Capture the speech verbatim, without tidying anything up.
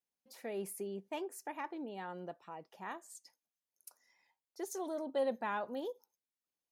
Tracy. Thanks for having me on the podcast. Just a little bit about me.